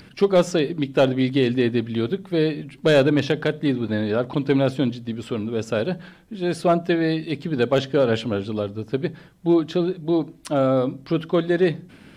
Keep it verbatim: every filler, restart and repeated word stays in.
Çok az miktarda bilgi elde edebiliyorduk ve bayağı da meşakkatliydi bu deneyler. Kontaminasyon ciddi bir sorundu vesaire. İşte Svante ve ekibi de başka araştırmacılar da tabii bu bu e, protokolleri